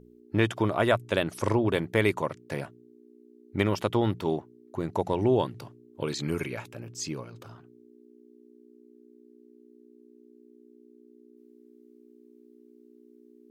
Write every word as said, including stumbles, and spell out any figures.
Nyt kun ajattelen Fruden pelikortteja, minusta tuntuu, kuin koko luonto olisi nyrjähtänyt sijoiltaan.